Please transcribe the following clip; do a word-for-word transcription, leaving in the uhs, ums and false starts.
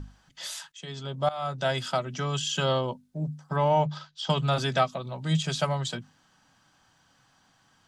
შეიძლება დაიხარჯოს უფრო ცოდნაზე დაყრდნობით, შესაბამისად